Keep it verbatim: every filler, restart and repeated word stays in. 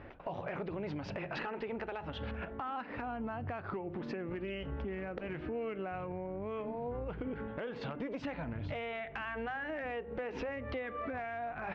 Ωχ, έρχονται οι γονείς μας. Ε, ας κάνουμε ότι γίνει κατά λάθος. Αχ, Άννα, κακό που σε βρήκε, αδερφούλα μου. Έλσα, τι της έκανες? Ε, Άννα, ε, πέσε και... Ε,